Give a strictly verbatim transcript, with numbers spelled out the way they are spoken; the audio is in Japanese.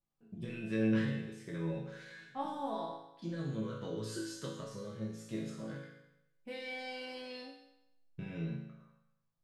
全然ないんですけど、好きなもの、やっぱお寿司とかその辺好きですかね。へえ。うん。